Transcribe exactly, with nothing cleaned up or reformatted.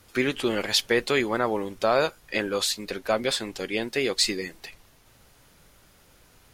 Espíritu de respeto y buena voluntad en los intercambios entre Oriente y Occidente.